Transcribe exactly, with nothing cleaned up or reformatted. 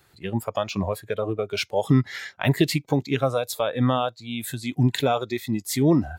Ihrem Verband schon häufiger darüber gesprochen. Ein Kritikpunkt Ihrerseits war immer die für Sie unklare Definition